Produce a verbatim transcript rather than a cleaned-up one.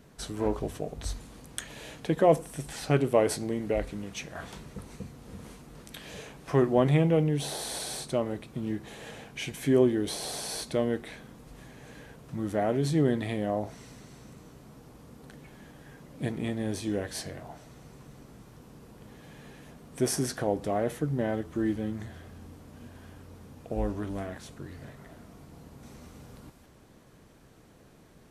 vocal folds. Take off the side device and lean back in your chair. Put one hand on your stomach, and you should feel your stomach move out as you inhale and in as you exhale. This is called diaphragmatic breathing or relaxed breathing.